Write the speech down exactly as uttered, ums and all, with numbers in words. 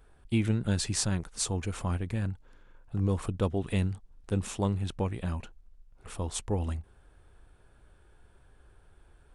Even as he sank, the soldier fired again, and Milford doubled in, then flung his body out, and fell sprawling.